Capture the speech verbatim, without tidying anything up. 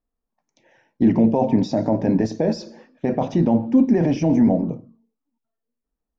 Il comporte une cinquantaine d'espèces réparties dans toutes les régions du monde.